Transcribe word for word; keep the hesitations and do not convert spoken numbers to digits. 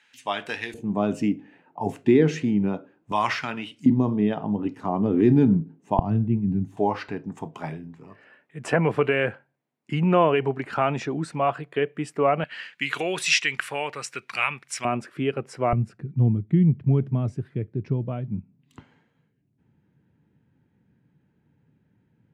weiterhelfen, weil sie auf der Schiene wahrscheinlich immer mehr Amerikanerinnen, vor allen Dingen in den Vorstädten, verprellen wird. Jetzt haben wir von der innerrepublikanischen Ausmachung geredet bis dahin. Wie groß ist denn die Gefahr, dass der Trump zwanzig vierundzwanzig nochmal gönnt, mutmaßlich gegen den Joe Biden?